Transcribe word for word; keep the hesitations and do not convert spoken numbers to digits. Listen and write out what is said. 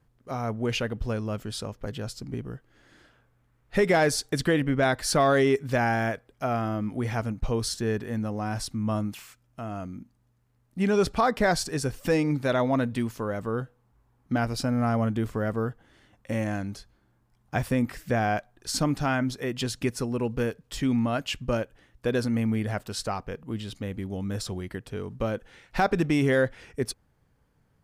I uh, wish I could play Love Yourself by Justin Bieber. Hey guys, it's great to be back. Sorry that um, we haven't posted in the last month. Um, you know, this podcast is a thing that I want to do forever. Matheson and I want to do forever. And I think that sometimes it just gets a little bit too much, but that doesn't mean we'd have to stop it. We just maybe will miss a week or two. But happy to be here. It's